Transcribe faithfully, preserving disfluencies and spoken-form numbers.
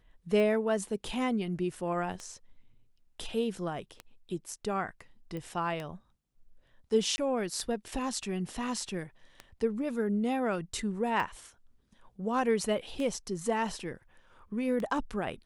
There was the canyon before us, cave-like, its dark defile. The shores swept faster and faster, the river narrowed to wrath. Waters that hissed disaster reared upright